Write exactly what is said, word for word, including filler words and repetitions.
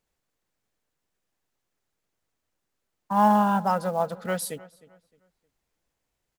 아, 맞아, 맞아. 그럴 수 있.